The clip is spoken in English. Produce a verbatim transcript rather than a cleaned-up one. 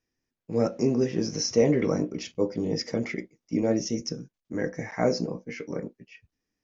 While English is the standard language spoken in his country, the United States of America has no official language.